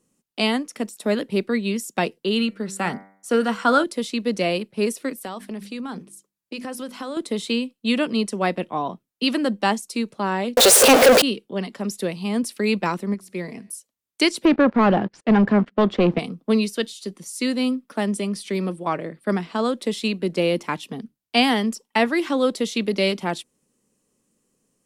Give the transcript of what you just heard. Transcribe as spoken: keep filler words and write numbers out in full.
and cuts toilet paper use by eighty percent. So the Hello Tushy bidet pays for itself in a few months. Because with Hello Tushy, you don't need to wipe at all. Even the best two-ply just can't compete when it comes to a hands-free bathroom experience. Ditch paper products and uncomfortable chafing when you switch to the soothing, cleansing stream of water from a Hello Tushy bidet attachment. And every Hello Tushy bidet attachment